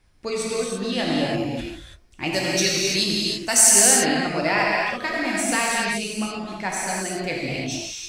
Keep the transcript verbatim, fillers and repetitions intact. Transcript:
pois dormia no momento. Ainda no dia do crime, Tassiana, minha namorada, trocava mensagens em uma publicação na internet.